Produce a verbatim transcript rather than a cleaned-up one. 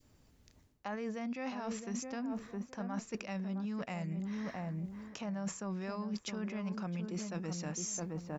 Alexandra Health System, Temasek Avenue and Canossaville Children and Community Services.